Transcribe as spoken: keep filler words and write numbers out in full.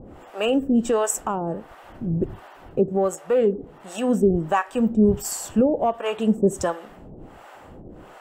Main features are it was built using vacuum tube slow operating system,